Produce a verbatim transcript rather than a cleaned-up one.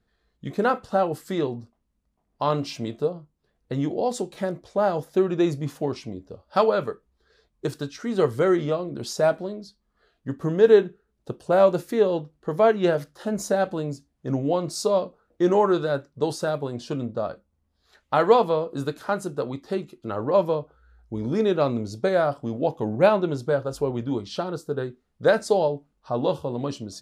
You cannot plow a field on Shemitah, and you also can't plow thirty days before Shemitah. However, if the trees are very young, they're saplings, you're permitted to plow the field, provided you have ten saplings in one saw, in order that those saplings shouldn't die. Arava is the concept that we take in Arava, we lean it on the Mizbeach, we walk around the Mizbeach, that's why we do a Shanas today. That's all halacha l'Moshe Messiah.